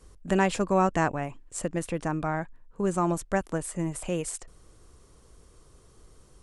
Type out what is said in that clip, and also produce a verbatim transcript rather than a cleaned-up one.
"Then I shall go out that way," said Mister Dunbar, who was almost breathless in his haste.